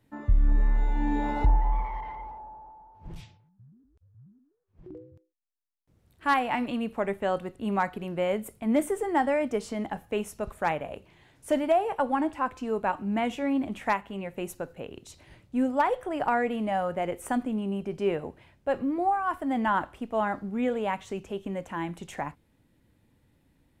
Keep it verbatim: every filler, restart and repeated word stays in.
Hi, I'm Amy Porterfield with eMarketing Vids, and this is another edition of Facebook Friday. So today I want to talk to you about measuring and tracking your Facebook page. You likely already know that it's something you need to do, but more often than not, people aren't really actually taking the time to track.